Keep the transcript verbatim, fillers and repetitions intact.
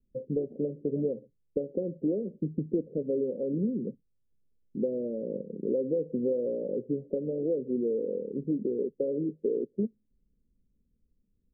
mon plan pour moi. Par contre, toi, si tu peux travailler en ligne, ben, là-bas, tu vas, justement, ouais, vu le, vu le tarif et tout,